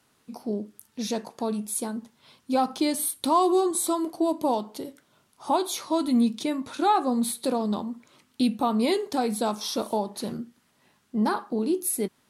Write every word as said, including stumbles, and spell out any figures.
Rzekł policjant. Jakie z tobą są kłopoty? Chodź chodnikiem prawą stroną i pamiętaj zawsze o tym. Na ulicy